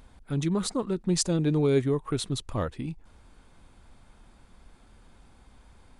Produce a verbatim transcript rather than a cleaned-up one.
And you must not let me stand in the way of your Christmas party.